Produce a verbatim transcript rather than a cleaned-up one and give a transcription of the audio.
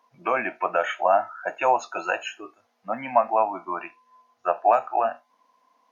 Долли подошла, хотела сказать что-то, но не могла выговорить, заплакала